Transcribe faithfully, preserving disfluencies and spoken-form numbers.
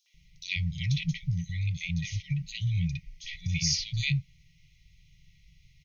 I wanted to bring a different element to the circuit.